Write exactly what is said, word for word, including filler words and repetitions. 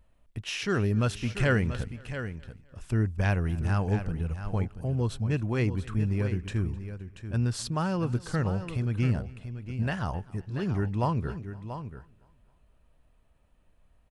It surely must be Carrington. A third battery now opened at a point almost midway between the other two, and the smile of the colonel came again. Now it lingered longer.